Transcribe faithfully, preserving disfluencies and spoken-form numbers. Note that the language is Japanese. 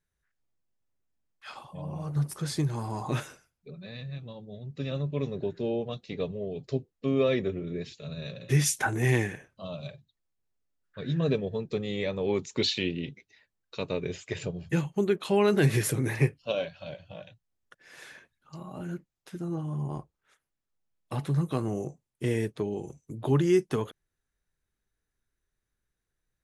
ああ、懐かしいな。よね。まあもう本当にあの頃の後藤真希がもうトップアイドルでしたね。でしたね。はい。まあ、今でも本当にあのお美しい方ですけども。いや、本当に変わらないですよね。はいはいはい。ああ、やってたな。あとなんかあの、えっと、ゴリエってわか